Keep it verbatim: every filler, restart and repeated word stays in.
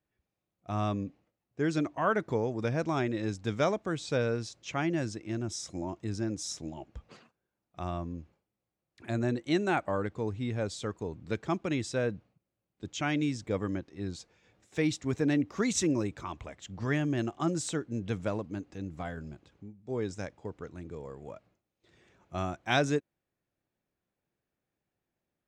Um, there's an article where the headline is "Developer Says China is in a slump." Is in slump. Um, and then in that article, he has circled the company said the Chinese government is faced with an increasingly complex, grim, and uncertain development environment. Boy, is that corporate lingo or what? Uh, as it